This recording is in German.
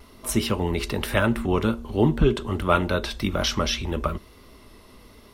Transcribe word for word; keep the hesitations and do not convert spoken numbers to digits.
Sicherung nicht entfernt wurde, rumpelt und wandert die Waschmaschine beim